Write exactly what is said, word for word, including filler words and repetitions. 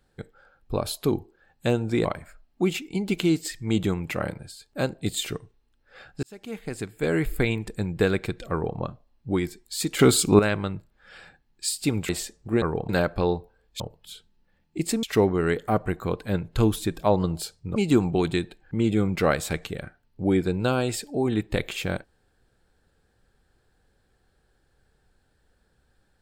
plus two, and the five, which indicates medium dryness, and it's true. The sake has a very faint and delicate aroma, with citrus, lemon, steamed rice, green aroma, and apple notes. It's a strawberry, apricot, and toasted almonds, medium-bodied, medium-dry sake, with a nice oily texture.